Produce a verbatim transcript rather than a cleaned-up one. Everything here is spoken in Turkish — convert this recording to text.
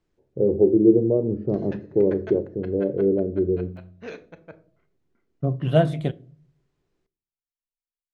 E, hobilerin var mı şu an aktif olarak yaptığın veya eğlencelerin? Çok güzel fikir.